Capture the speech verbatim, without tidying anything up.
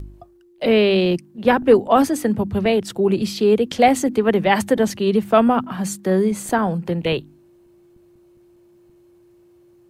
Øh, jeg blev også sendt på privatskole i sjette klasse. Det var det værste, der skete for mig, og har stadig savn den dag.